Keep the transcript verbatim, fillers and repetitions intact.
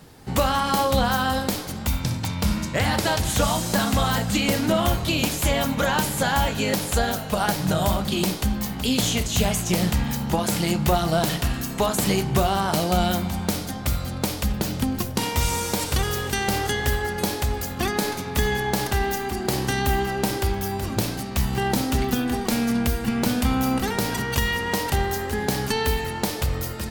Бала, этот жовтом одинокий всем бросается под ноги, ищет счастье после бала, после бала.